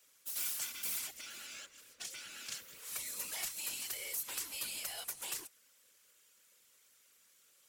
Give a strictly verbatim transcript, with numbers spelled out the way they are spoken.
You make me this, bring me up, bring